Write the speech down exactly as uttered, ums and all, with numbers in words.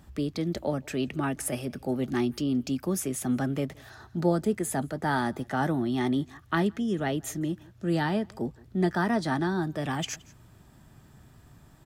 patent और trademark सहित Covid nineteen टीकों से संबंधित बौद्धिक संपदा अधिकारों यानी आईपी राइट्स में रियायत को नकारा जाना अंतर्राष्ट्रीय